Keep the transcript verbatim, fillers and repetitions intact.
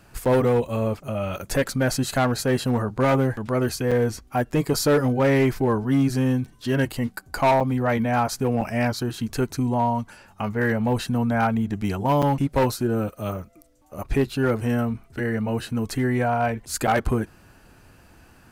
photo of uh, a text message conversation with her brother. Her brother says, I think a certain way for a reason. Jenna can call me right now. I still won't answer. She took too long. I'm very emotional now. I need to be alone. He posted a, a, a picture of him, very emotional, teary-eyed. Sky put